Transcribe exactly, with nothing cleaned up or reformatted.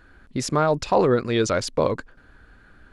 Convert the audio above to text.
He smiled tolerantly as I spoke.